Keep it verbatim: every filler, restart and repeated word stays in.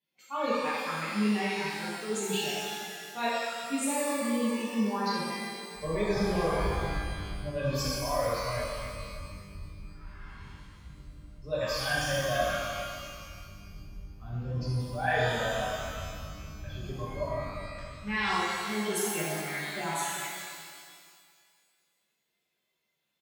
Polypack from it, Midnight Hunter, Frozen Show. But he said that it means even more to him. For me, this is more more than just a car. It's like, it's like a sign saying that I'm going to ride and uh, I should keep on going. Now, we'll just get there faster.